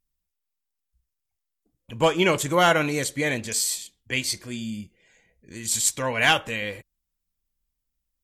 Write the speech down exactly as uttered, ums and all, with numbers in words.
But, you know, to go out on E S P N and just basically just throw it out there,